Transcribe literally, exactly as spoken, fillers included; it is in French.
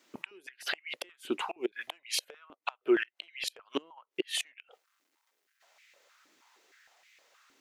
deux extrémités se trouvent des demi-sphères appelées hémisphère nord et sud.